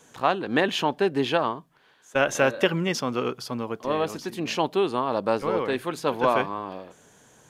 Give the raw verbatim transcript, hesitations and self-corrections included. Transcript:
Mais elle chantait déjà. Hein. Ça, ça a Euh, terminé son, son Ouais, Dorothée ouais, c'était aussi. une chanteuse hein, à la base, Ouais, Dorothée, ouais, il faut le tout à savoir. fait. Hein.